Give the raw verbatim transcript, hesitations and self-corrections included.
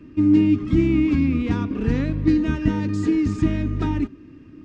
Η ηλικία πρέπει να αλλάξει σε